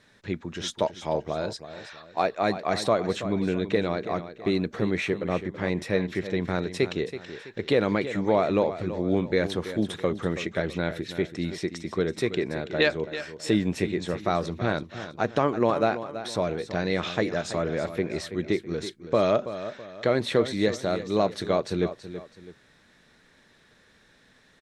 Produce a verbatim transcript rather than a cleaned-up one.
People just stockpile players. I, I, I started watching Wimbledon again. I, I'd be in the Premiership and I'd be paying ten, fifteen pounds a ticket. Again, I make you right, a lot of people wouldn't be able to afford to go Premiership games now if it's fifty, sixty quid a ticket nowadays, or season tickets are a thousand pounds. I don't like that side of it, Danny. I hate that side of it. I think it's ridiculous. But going to Chelsea yesterday, I'd love to go up to Liverpool.